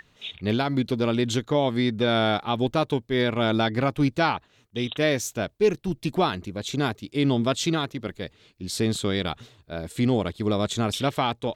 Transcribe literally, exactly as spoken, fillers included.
nell'ambito della legge Covid ha votato per la gratuità dei test per tutti quanti, vaccinati e non vaccinati, perché il senso era eh, finora chi voleva vaccinarsi l'ha fatto,